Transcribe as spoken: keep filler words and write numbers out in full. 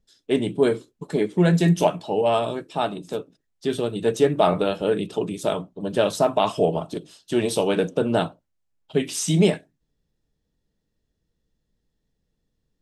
诶，你不会不可以忽然间转头啊，会怕你的，就说你的肩膀的和你头顶上，我们叫三把火嘛，就就你所谓的灯啊，会熄灭。